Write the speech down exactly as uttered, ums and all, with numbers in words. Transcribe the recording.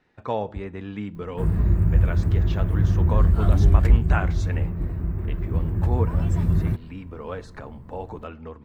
copie del libro, vedrà schiacciato il suo corpo da spaventarsene, e più ancora se il libro esca un poco dal normale.